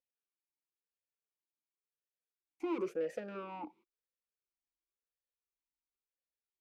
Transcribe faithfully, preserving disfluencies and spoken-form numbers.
そうですね、その